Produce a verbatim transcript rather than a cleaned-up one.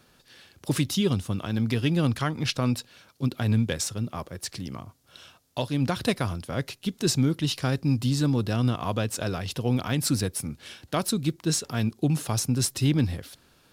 profitieren von einem geringeren Krankenstand und einem besseren Arbeitsklima. Auch im Dachdeckerhandwerk gibt es Möglichkeiten, diese moderne Arbeitserleichterung einzusetzen. Dazu gibt es ein umfassendes Themenheft.